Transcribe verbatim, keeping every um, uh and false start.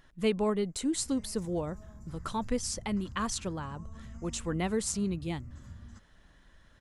They boarded two sloops of war, the Compass and the Astrolabe, which were never seen again.